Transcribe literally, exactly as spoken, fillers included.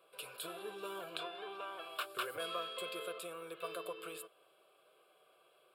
King too long. Remember twenty thirteen nilipanga kwa priest.